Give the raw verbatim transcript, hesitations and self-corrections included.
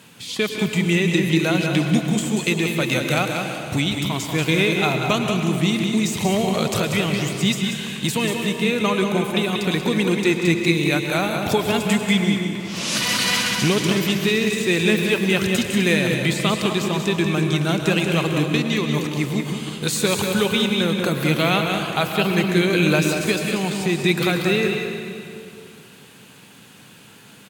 chef coutumier des villages de Boukoussou et de Fadiaka, puis transférés à Bandundouville où ils seront euh, traduits en justice. Ils sont impliqués dans le conflit entre les communautés Teke et Yaka, province du Kwilu. Notre invité, c'est l'infirmière titulaire du centre de santé de Mangina, territoire de Béni au Nord Kivu. Sœur Florine Kabira affirme que la situation s'est dégradée